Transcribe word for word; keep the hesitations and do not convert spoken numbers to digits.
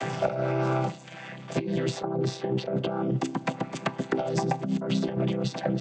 Uh, these are some of the streams I've done. Uh, this is the first image. It was ten